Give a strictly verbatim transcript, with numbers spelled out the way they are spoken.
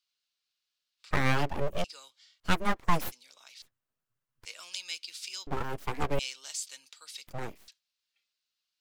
Pride and ego have no place in your life. They only make you feel bad for having a less than perfect life.